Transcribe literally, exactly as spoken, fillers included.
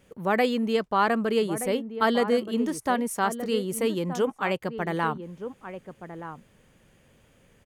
வட இந்திய பாரம்பரிய இசை அல்லது இந்துஸ்தானி சாஸ்திரிய இசை என்றும் அழைக்கப்படலாம்.